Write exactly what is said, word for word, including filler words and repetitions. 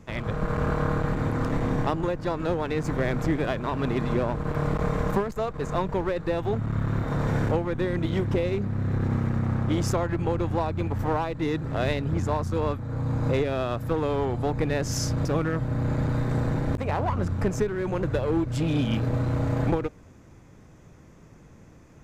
And I'm gonna let y'all know on Instagram too that I nominated y'all. First up is Uncle Red Devil over there in the U K. He started motovlogging before I did, uh, and he's also a, a uh, fellow Vulcan S owner. I think I want to consider him one of the O G moto